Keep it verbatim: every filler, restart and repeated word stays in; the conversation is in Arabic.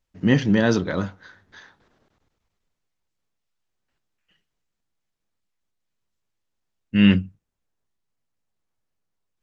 مية في المية عايز ارجع لها. امم